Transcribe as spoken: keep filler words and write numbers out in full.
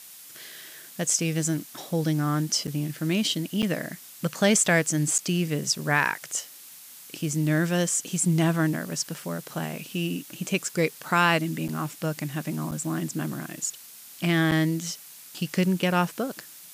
But Steve isn't holding on to the information either. The play starts and Steve is racked. He's nervous. He's never nervous before a play. He he takes great pride in being off book and having all his lines memorized. And he couldn't get off book.